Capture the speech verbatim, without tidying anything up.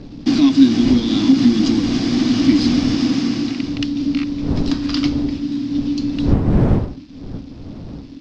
Confident that we'll uh, hope you enjoy it. Peace.